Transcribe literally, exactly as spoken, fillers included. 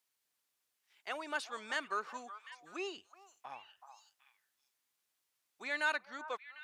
And we must remember who we are. We are not a group of